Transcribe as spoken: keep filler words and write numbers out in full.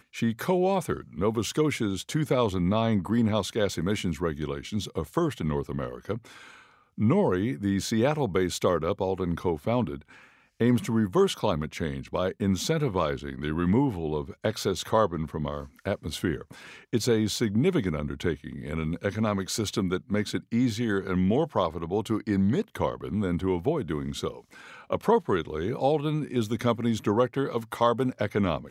She co-authored Nova Scotia's two thousand nine greenhouse gas emissions regulations, a first in North America. Nori, the Seattle-based startup Alden co-founded, aims to reverse climate change by incentivizing the removal of excess carbon from our atmosphere. It's a significant undertaking in an economic system that makes it easier and more profitable to emit carbon than to avoid doing so. Appropriately, Alden is the company's director of carbon economics.